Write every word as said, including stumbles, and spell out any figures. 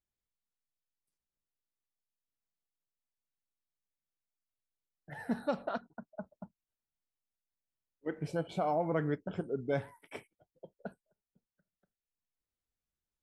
وانت شايف شقة عمرك بيتاخد قدام.